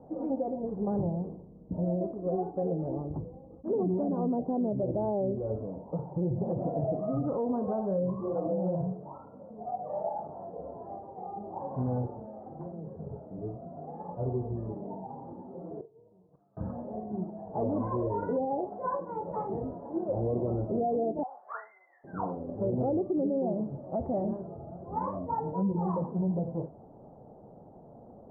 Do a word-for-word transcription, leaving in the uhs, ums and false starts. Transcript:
He's been getting his money, and then this is what he's spending it on. I don't want to spend it on my camera, but guys, these are all my brothers. Yeah. How would you? I would. Yeah. What gonna do? Yeah, yeah. Oh, look in the mirror. Okay.